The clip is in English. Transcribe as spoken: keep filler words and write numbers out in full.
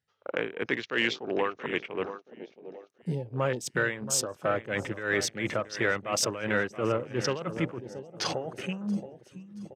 I, I think it's very useful to learn from each other. Yeah, my experience of uh, going to various meetups here in Barcelona is that there- there's a lot of people talking